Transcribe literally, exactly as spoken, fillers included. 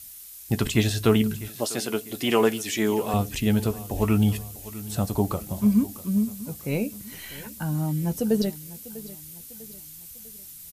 mně to přijde, že se to líbí, vlastně se do, do té role víc vžiju a přijde mi to pohodlný se na to koukat. No. Mm-hmm, mm-hmm, OK. Um, na co bys řekl?